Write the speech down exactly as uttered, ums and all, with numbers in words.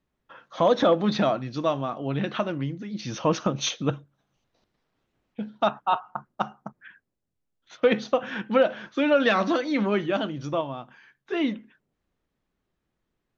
好巧不巧，你知道吗？我连他的名字一起抄上去了。所以说不是，所以说两张一模一样，你知道吗？这